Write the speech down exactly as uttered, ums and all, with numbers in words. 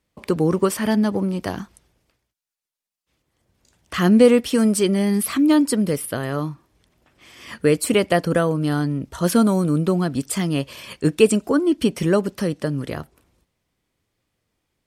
법도 모르고 살았나 봅니다. 담배를 피운 지는 삼 년쯤 됐어요. 외출했다 돌아오면 벗어놓은 운동화 밑창에 으깨진 꽃잎이 들러붙어 있던 무렵